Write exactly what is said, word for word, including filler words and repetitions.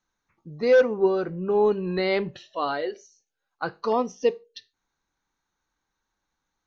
There were no named files, a concept